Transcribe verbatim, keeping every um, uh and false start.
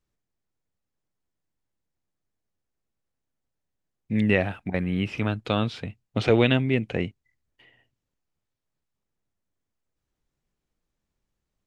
Ya, buenísima entonces. O sea, buen ambiente ahí.